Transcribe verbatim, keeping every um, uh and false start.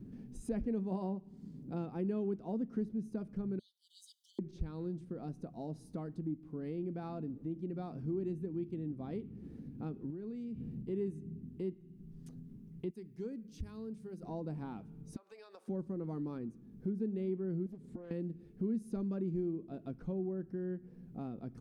Second of all, uh, I know with all the Christmas stuff coming up, it's a good challenge for us to all start to be praying about and thinking about who it is that we can invite. Um, really, it is it. It's a good challenge for us all to have. Something on the forefront of our minds. Who's a neighbor? Who's a friend? Who is somebody who, a, a coworker, uh, a